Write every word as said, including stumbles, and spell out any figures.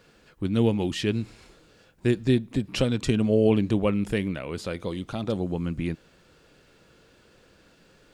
with no emotion. They, they, they're trying to turn them all into one thing now. It's like, oh, you can't have a woman being...